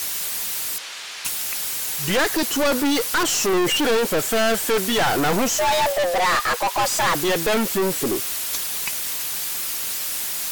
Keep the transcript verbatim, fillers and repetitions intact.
Dia ketua bi aso hwire fefefe bia na husu ya febra akokosa bia dam finfini